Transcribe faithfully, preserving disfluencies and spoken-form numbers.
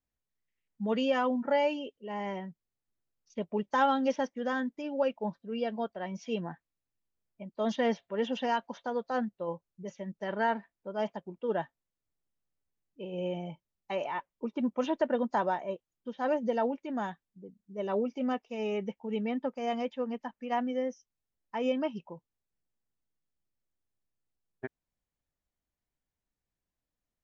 Moría un rey, la, sepultaban esa ciudad antigua y construían otra encima. Entonces, por eso se ha costado tanto desenterrar toda esta cultura. Eh, eh, último, por eso te preguntaba, eh, ¿tú sabes de la última, de, de la última que, descubrimiento que hayan hecho en estas pirámides ahí en México?